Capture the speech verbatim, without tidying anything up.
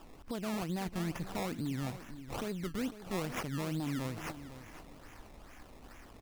For they have nothing to fight me with, save the brute force of their numbers.